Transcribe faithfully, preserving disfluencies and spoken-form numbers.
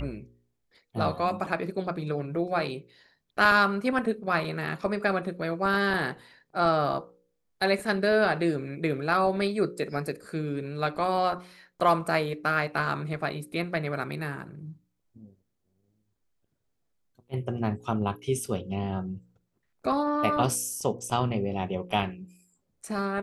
อืม อ๋แล้วก็ประทับอยู่ที่กรุงบาบิโลนด้วย ตามที่บันทึกไว้นะ เขามีการบันทึกไว้ว่า เอ่อ อเล็กซานเดอร์อะดื่ม ดื่มเหล้าไม่หยุด เจ็ด วัน เจ็ด คืน แล้วก็ตรอมใจตายตามเฮฟาอิสเตียนไปในเวลาไม่นาน อืมก็เป็นตำนานความรักที่สวยงาม ก็ แต่ก็โศกเศร้าในเวลาเดียวกัน ใช่